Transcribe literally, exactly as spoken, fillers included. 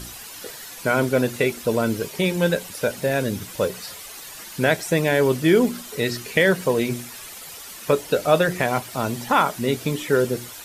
Now I'm going to take the lens that came with it and set that into place. Next thing I will do is carefully put the other half on top, making sure that